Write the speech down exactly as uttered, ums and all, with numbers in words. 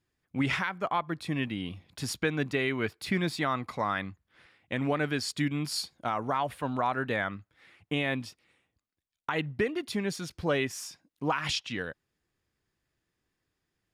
We have the opportunity to spend the day with Tunis Jan Klein and one of his students, uh, Ralph from Rotterdam. And I'd been to Tunis's place last year.